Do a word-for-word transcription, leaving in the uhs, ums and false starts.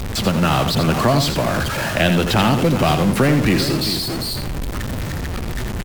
the knobs on the crossbar, and the top and bottom frame pieces.